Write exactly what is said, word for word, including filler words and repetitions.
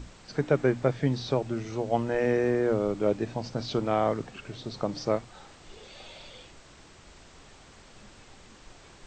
Est-ce que tu n'avais pas fait une sorte de journée euh, de la défense nationale ou quelque chose comme ça?